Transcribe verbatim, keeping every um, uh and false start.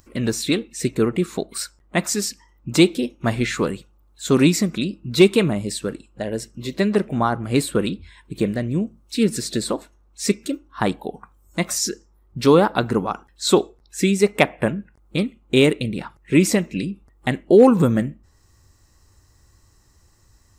Industrial Security Force. Next is J K Maheshwari. So recently, J K Maheshwari, that is Jitendra Kumar Maheshwari, became the new Chief Justice of Sikkim High Court. Next, Joya Agrawal. So she is a captain in Air India. Recently, an old woman